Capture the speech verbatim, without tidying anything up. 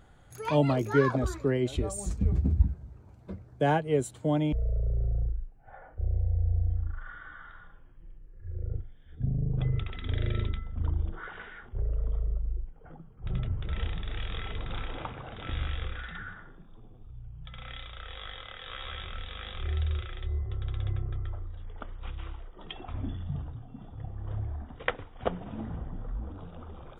Oh my goodness gracious. That is twenty.